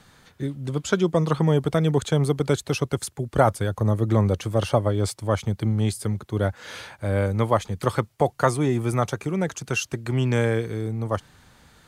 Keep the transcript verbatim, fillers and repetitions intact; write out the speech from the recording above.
Wyprzedził pan trochę moje pytanie, bo chciałem zapytać też o tę współpracę, jak ona wygląda. Czy Warszawa jest właśnie tym miejscem, które no właśnie trochę pokazuje i wyznacza kierunek, czy też te gminy, no właśnie...